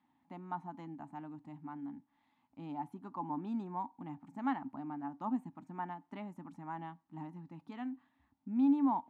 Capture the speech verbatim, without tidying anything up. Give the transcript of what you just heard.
estén más atentas a lo que ustedes mandan. Eh, así que como mínimo, una vez por semana, pueden mandar dos veces por semana, tres veces por semana, las veces que ustedes quieran, mínimo